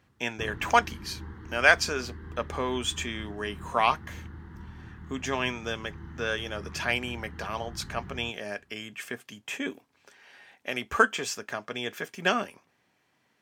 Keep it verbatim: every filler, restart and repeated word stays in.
in their twenties. Now that's as opposed to Ray Kroc, who joined the the you know the tiny McDonald's company at age fifty-two, and he purchased the company at fifty-nine.